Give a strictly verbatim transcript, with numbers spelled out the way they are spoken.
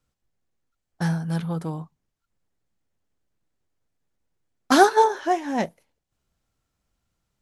ああ、なるほど。ああ、はいはい。